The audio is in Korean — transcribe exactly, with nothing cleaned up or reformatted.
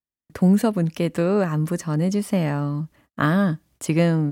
동서분께도 안부 전해주세요. 아, 지금